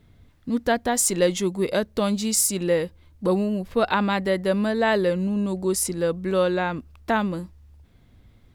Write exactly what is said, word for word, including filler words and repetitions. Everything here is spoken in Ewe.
Nutata si le dzogoe etɔ̃ dzi si le gbemumu ƒe amadede me la le nu nogo si le blɔ la tame.